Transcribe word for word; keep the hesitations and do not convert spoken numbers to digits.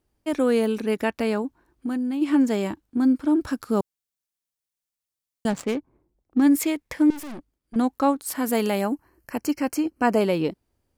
Royal रेगाटायाव मोन्नै हानजाया मोनफ्रोम फाखोआव गासे मोनसे थोंजों नकआउट साजायलायाव खाथि खाथि बादायलायो।